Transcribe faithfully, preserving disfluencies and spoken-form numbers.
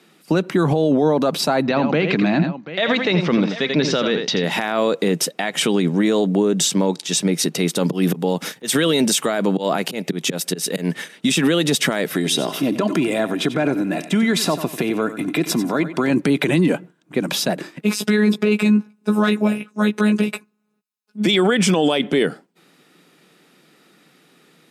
flip your whole world upside down, down bacon, bacon, man. Down bacon. Everything, Everything from, from the thickness of it to how it's actually real wood smoked just makes it taste unbelievable. It's really indescribable. I can't do it justice, and you should really just try it for yourself. Yeah, don't be average. You're better than that. Do yourself a favor and get some right brand bacon in you. Get upset. Experience bacon the right way. Right brand bacon. The original light beer.